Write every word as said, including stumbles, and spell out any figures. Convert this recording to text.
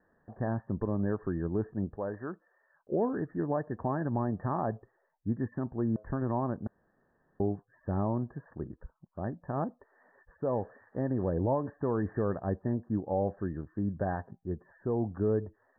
podcast and put on there for your listening pleasure. Or if you're like a client of mine, Todd, you just simply turn it on at night, go sound to sleep. Right, Todd? So anyway, long story short, I thank you all for your feedback. It's so good